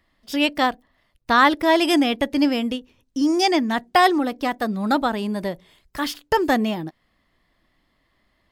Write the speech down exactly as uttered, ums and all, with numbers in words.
രാഷ്ട്രീയക്കാർ താൽക്കാലിക നേട്ടത്തിന് വേണ്ടി ഇങ്ങനെ നട്ടാൽ മുളയ്ക്കാത്ത നുണ പറയുന്നത് കഷ്ടം തന്നെയാണ്.